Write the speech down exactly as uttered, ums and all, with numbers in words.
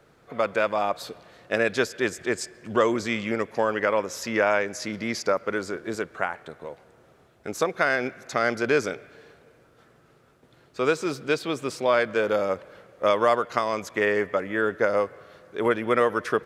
about DevOps, and it just it's, it's rosy unicorn. We got all the C I and C D stuff, but is it is it practical? And sometimes it isn't. So this is this was the slide that uh, uh, Robert Collins gave about a year ago. When he went over triple